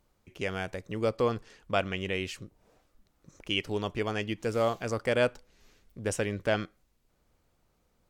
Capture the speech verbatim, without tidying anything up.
kiemeltek nyugaton, bármennyire is két hónapja van együtt ez a, ez a keret, de szerintem